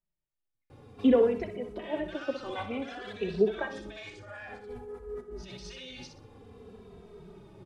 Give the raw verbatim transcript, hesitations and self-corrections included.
Y lo bonito es que todos estos personajes eh, buscan